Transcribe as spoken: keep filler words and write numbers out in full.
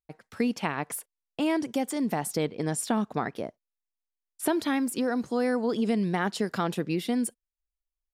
pre-tax and gets invested in the stock market. Sometimes your employer will even match your contributions